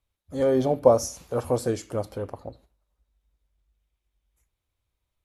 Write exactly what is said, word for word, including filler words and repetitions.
Et euh, j'en passe. Et là, je crois que ça y est, je suis plus inspiré par contre.